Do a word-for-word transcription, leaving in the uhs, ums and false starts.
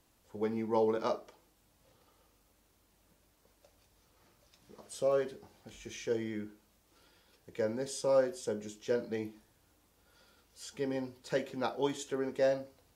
for when you roll it up. That side, let's just show you again this side. So just gently skimming, taking that oyster in again,